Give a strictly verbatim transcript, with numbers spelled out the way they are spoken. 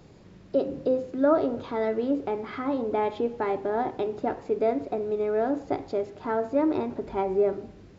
it is low in calories and high in dietary fibre antioxidants and minerals such as calcium and potassium